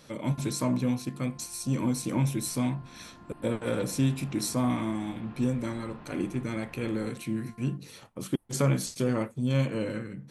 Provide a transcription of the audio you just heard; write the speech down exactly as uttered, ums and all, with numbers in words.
Euh, On se sent bien aussi quand si on, si on se sent, euh, si tu te sens bien dans la localité dans laquelle euh, tu vis, parce que ça ne sert à rien. euh,